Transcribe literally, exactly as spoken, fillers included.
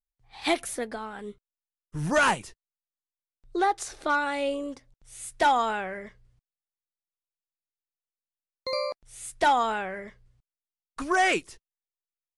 hexagon. Right! Let's find star. Star. Great!